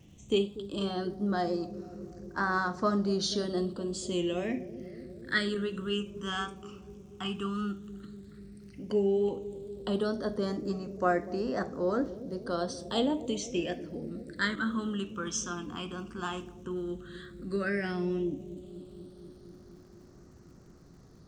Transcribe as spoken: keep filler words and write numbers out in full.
stick and my uh, foundation and concealer. I regret that I don't go I don't attend any party at all because I love to stay at home. I'm a homely person. I don't like to go around